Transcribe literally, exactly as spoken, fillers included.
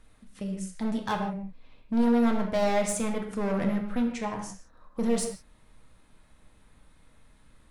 face and the other, kneeling on the bare, sanded floor in her print dress, with her